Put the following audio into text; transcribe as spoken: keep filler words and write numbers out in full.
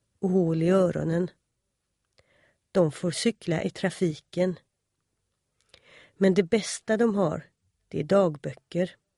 och hål i öronen. De får cykla i trafiken. Men det bästa de har, det är dagböcker.